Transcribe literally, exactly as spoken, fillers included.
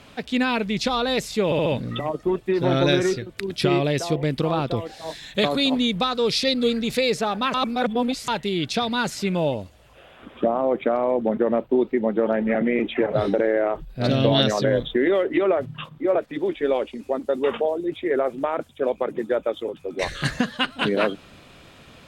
Macchinardi, ciao Alessio. Ciao a tutti, ciao buon Alessio. A tutti. Ciao Alessio, ciao, ben trovato. Ciao, ciao, ciao. E ciao, quindi ciao. Vado, scendo in difesa. Massimo Missati, ciao Massimo. Ciao, ciao, buongiorno a tutti, buongiorno ai miei amici, ad Andrea, ciao, Antonio, Massimo. Alessio. Io, io, la, io la tivù ce l'ho cinquantadue pollici e la Smart ce l'ho parcheggiata sotto qua.